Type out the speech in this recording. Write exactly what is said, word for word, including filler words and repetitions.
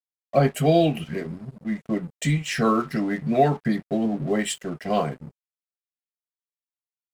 I told him we could teach her to ignore people who waste her time.